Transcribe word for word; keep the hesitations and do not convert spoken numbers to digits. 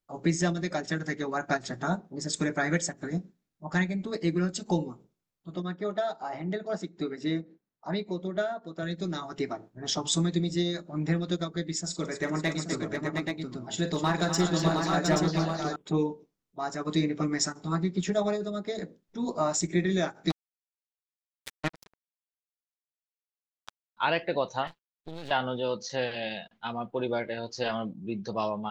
অফিসে আমাদের কালচারটা থাকে, ওয়ার্ক কালচারটা, বিশেষ করে প্রাইভেট সেক্টরে, ওখানে কিন্তু এগুলো হচ্ছে কমন। তো তোমাকে ওটা হ্যান্ডেল করা শিখতে হবে যে আমি কতটা প্রতারিত না হতে পারি। মানে সবসময় তুমি যে অন্ধের মতো কাউকে বিশ্বাস করবে তেমনটা কিন্তু তেমনটা কিন্তু আসলে তোমার কাছে তোমার যাবতীয় তথ্য বা যাবতীয় ইনফরমেশন তোমাকে কিছুটা হলেও তোমাকে একটু সিক্রেটলি রাখতে। আর একটা কথা, তুমি জানো যে হচ্ছে আমার পরিবারটা হচ্ছে আমার বৃদ্ধ বাবা মা